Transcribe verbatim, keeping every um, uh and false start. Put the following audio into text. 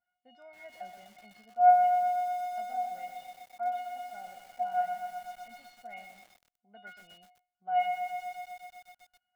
The door had opened into the garden, above which arched a starlit sky, into spring, liberty, life.